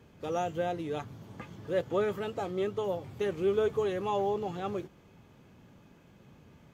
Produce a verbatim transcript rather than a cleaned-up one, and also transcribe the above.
a la realidad. Después del enfrentamiento terrible de Corea, nos